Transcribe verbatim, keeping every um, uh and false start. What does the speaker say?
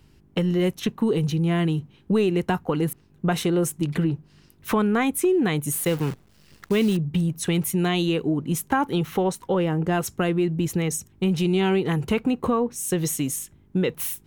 electrical engineering, where he later collect bachelor's degree. For nineteen ninety-seven, when he be twenty-nine year old, he start in First Oil and Gas Private Business, Engineering and Technical Services, M E T S.